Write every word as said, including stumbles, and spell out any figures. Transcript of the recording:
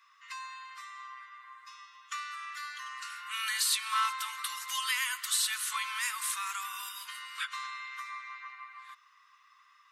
Nesse mar tão turbulento, cê foi meu farol.